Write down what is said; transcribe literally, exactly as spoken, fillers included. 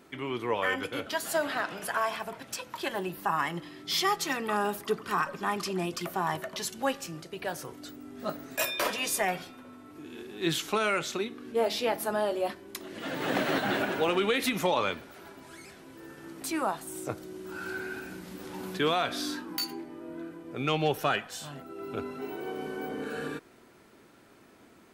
Smooth ride. And it just so happens I have a particularly fine Chateauneuf du Pape nineteen eighty-five just waiting to be guzzled. What, what do you say? Is Fleur asleep? Yeah, she had some earlier. What are we waiting for, then? To us. To us. And no more fights. Right.